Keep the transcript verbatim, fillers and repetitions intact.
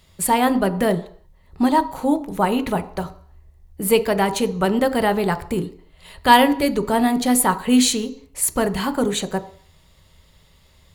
व्यवसायांबद्दल मला खूप वाईट वाटतं, जे कदाचित बंद करावे लागतील कारण ते दुकानांच्या साखळीशी स्पर्धा करू शकत